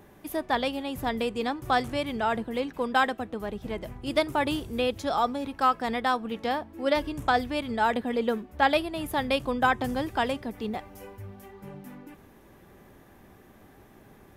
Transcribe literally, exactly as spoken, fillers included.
சர்வதேச தலையணை சண்டை தினம் பல்வேறு நாடுகளில் கொண்டாடப்பட்டு வருகிறது. இதன்படி நேற்று அமெரிக்கா, கனடா உள்ளிட்ட உலகின் பல்வேறு நாடுகளிலும் தலையணை சண்டை கொண்டாட்டங்கள் களை கட்டின.